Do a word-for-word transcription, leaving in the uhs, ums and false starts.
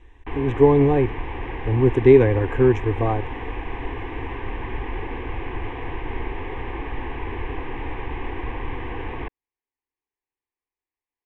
It was growing light, and with the daylight our courage revived.